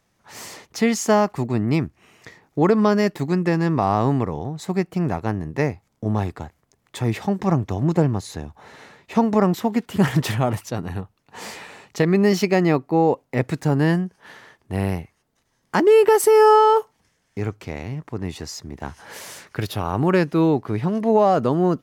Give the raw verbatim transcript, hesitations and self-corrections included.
칠사구구 님, 오랜만에 두근대는 마음으로 소개팅 나갔는데 오마이갓, 저희 형부랑 너무 닮았어요. 형부랑 소개팅하는 줄 알았잖아요. 재밌는 시간이었고 애프터는 네, 안녕히 가세요 이렇게 보내주셨습니다. 그렇죠. 아무래도 그 형부와 너무